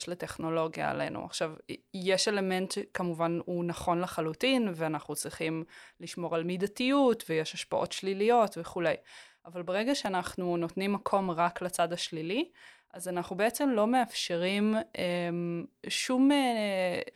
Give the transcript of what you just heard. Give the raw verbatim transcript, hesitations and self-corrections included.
לטכנולוגיה עלינו. עכשיו, יש אלמנט, כמובן, הוא נכון לחלוטין, ואנחנו צריכים לשמור על מידתיות, ויש השפעות שליליות וכו'. אבל ברגע שאנחנו נותנים מקום רק לצד השלילי, אז אנחנו בעצם לא מאפשרים אה, שום, אה,